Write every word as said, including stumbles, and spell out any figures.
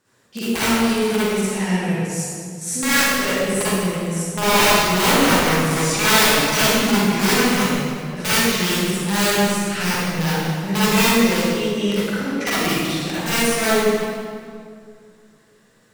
He unmuted his parents, snapped at his siblings, barked loudly to strike, even driving. Eventually his parents had enough and demanded he need contribute to the household